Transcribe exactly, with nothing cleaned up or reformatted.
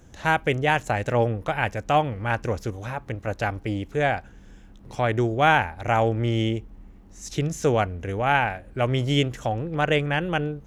ถ้าเป็นญาติสายตรงก็อาจจะต้องมาตรวจสุขภาพเป็นประจำปีเพื่อคอยดูว่าเรามีชิ้นส่วนหรือว่าเรามียีนของมะเร็งนั้นมัน